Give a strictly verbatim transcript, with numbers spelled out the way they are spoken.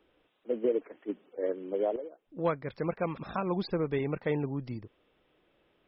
ma geli kartid magaalada. waa gartay marka maxaa lagu sababeeyey marka in lagu diido?